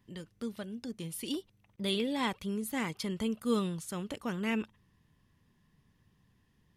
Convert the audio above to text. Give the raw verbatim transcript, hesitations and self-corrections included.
được tư vấn từ tiến sĩ. Đấy là thính giả Trần Thanh Cường sống tại Quảng Nam.